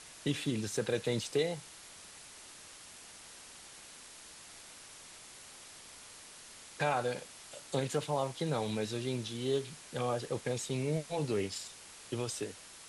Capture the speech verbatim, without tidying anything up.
E filho, você pretende ter? Cara, antes eu falava que não, mas hoje em dia eu, acho- eu penso em um ou dois. E você?